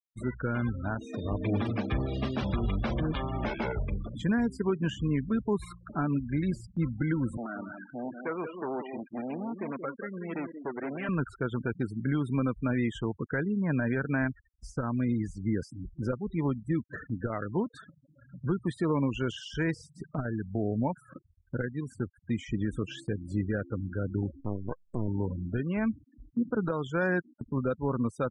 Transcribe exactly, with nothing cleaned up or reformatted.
Музыка на свободу. Начинает сегодняшний выпуск английский блюзмен. Скажу, что очень знаменитый, но, по крайней мере, из современных, скажем так, из блюзменов новейшего поколения, наверное, самый известный. Зовут его Дюк Гарвуд. Выпустил он уже шесть альбомов. Родился в тысяча девятьсот шестьдесят девятом году в Лондоне. И продолжает плодотворно